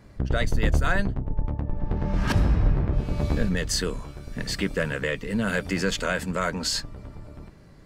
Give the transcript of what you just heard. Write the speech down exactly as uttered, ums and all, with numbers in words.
Steigst du jetzt ein? Hör mir zu. Es gibt eine Welt innerhalb dieses Streifenwagens